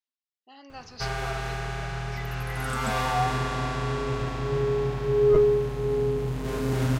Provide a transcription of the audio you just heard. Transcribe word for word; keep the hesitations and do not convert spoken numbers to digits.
È andato a scuola.